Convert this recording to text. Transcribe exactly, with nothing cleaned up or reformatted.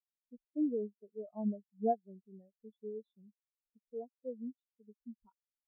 His fingers, that were almost reverent in their appreciation, the collector reached for the teapot.